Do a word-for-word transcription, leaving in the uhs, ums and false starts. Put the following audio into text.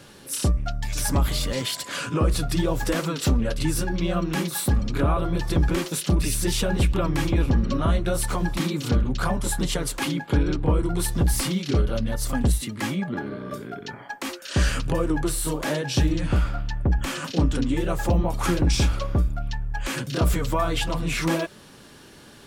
Das mach ich echt. Leute, die auf Devil tun, ja, die sind mir am liebsten. Gerade mit dem Bild wirst du dich sicher nicht blamieren. Nein, das kommt evil, du countest nicht als People. Boy, du bist ne Ziege, dein Erzfeind ist die Bibel. Boy, du bist so edgy und in jeder Form auch cringe. Dafür war ich noch nicht ready.